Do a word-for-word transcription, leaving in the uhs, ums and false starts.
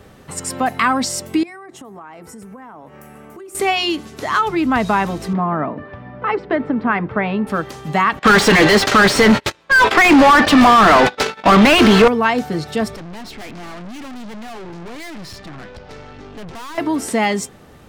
but our spiritual lives as well. We say, I'll read my Bible tomorrow. I've spent some time praying for that person or this person. I'll pray more tomorrow. Or maybe your life is just a mess right now and you don't even know where to start. The Bible says,